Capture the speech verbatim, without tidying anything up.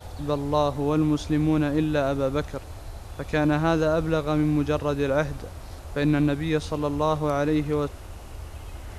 الله والمسلمون إلا أبا بكر، فكان هذا أبلغ من مجرد العهد، فإن النبي صلى الله عليه وسلم